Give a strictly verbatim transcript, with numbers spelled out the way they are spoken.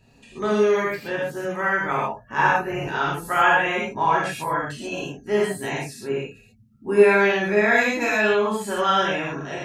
Lunar eclipse in Virgo, happening on Friday, March fourteenth, this next week. We are in very good little stellium